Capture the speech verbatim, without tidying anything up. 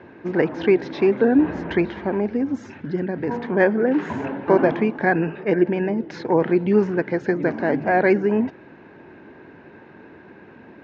like street children, street families, gender-based violence, so that we can eliminate or reduce the cases that are rising.